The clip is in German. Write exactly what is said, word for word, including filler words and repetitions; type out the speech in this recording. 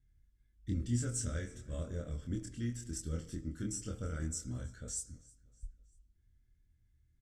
In dieser Zeit war er auch Mitglied des dortigen Künstlervereins Malkasten.